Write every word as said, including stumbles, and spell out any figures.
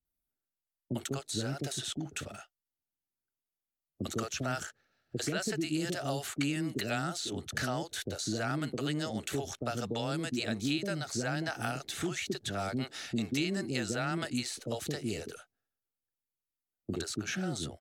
Und Gott sah, dass es gut war. Und Gott sprach: Es lasse die Erde aufgehen, Gras und Kraut, das Samen bringe und fruchtbare Bäume, die ein jeder nach seiner Art Früchte tragen, in denen ihr Same ist auf der Erde. Und es geschah so.